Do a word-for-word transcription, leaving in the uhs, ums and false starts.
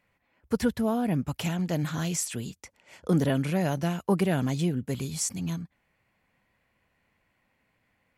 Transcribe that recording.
På trottoaren på Camden High Street under den röda och gröna julbelysningen.